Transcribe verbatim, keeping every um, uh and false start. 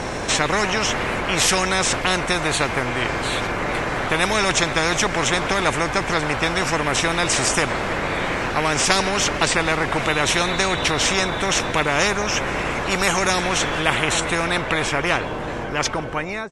desarrollos y zonas antes desatendidas. Tenemos el ochenta y ocho por ciento de la flota transmitiendo información al sistema. Avanzamos hacia la recuperación de ochocientos paraderos y mejoramos la gestión empresarial. Las compañías